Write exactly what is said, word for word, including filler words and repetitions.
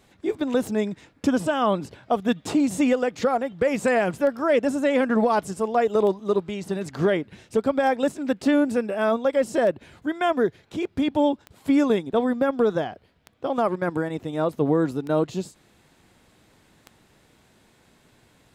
You've been listening to the sounds of the T C Electronic bass amps. They're great. This is eight hundred watts. It's a light little little beast, and it's great. So come back, listen to the tunes, and uh, like I said, remember, keep people feeling. They'll remember that. They'll not remember anything else, the words, the notes. Just